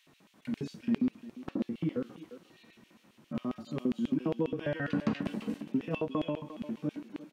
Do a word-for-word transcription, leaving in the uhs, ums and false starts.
anticipating here. Uh, so there's an elbow there, and the elbow, put